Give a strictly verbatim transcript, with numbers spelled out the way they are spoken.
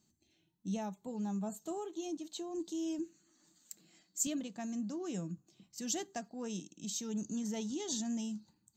Я в полном восторге, девчонки. Всем рекомендую. Сюжет такой еще не заезженный.